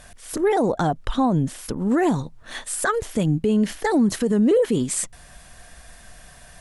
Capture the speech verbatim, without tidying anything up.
Thrill upon thrill. Something being filmed for the movies.